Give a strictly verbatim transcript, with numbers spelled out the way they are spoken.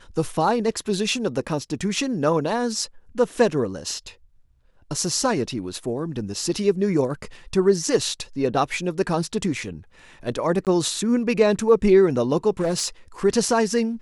the fine exposition of the Constitution known as the Federalist. A society was formed in the city of New York to resist the adoption of the Constitution, and articles soon began to appear in the local press criticizing